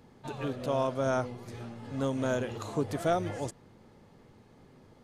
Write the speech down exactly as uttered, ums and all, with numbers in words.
utav eh, nummer sjuttiofem och